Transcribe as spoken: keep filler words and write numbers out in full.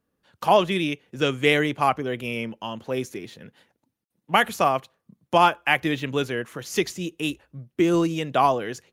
Call of Duty is a very popular game on PlayStation. Microsoft bought Activision Blizzard for sixty-eight billion dollars